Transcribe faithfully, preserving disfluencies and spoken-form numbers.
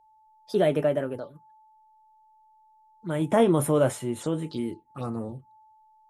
被害でかいだろうけど。まあ、痛いもそうだし、正直、あの、